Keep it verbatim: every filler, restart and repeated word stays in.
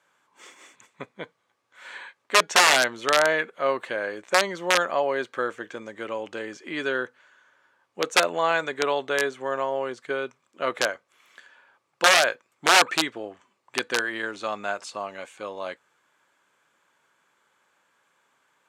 Good times, right? Okay, things weren't always perfect in the good old days either. What's that line? The good old days weren't always good? Okay. But more people get their ears on that song, I feel like.